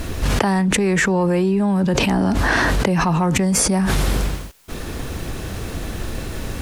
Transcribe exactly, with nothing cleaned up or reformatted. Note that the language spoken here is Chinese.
但这也是我唯一拥有的甜了，得好好珍惜啊。